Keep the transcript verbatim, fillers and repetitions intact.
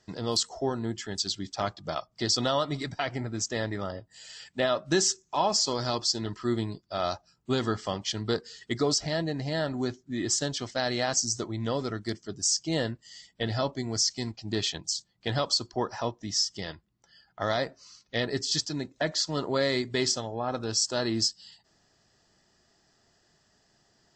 and those core nutrients as we've talked about. Okay, so now let me get back into this dandelion. Now, this also helps in improving uh, liver function, but it goes hand in hand with the essential fatty acids that we know that are good for the skin and helping with skin conditions. It can help support healthy skin. All right, and it's just an excellent way based on a lot of the studies